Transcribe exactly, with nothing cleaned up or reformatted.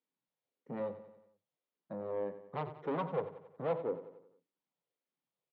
Evet. Eee, ha, trafo, trafo.